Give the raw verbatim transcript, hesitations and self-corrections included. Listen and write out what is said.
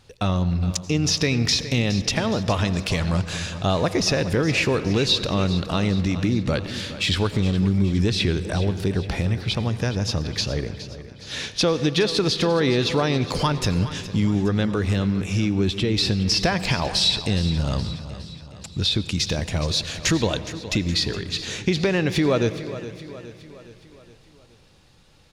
Um, instincts and talent behind the camera. Uh, like I said, very short list on I M D B, but she's working on a new movie this year, Elevator Panic or something like that. That sounds exciting. So the gist of the story is Ryan Kwanten, you remember him, he was Jason Stackhouse in um, the Sookie Stackhouse True Blood T V series. He's been in a few other...